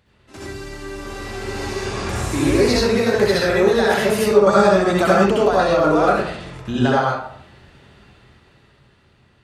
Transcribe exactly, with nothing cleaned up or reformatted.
Y ese es el día en el que se reúne la Agencia Europea del Medicamento para evaluar la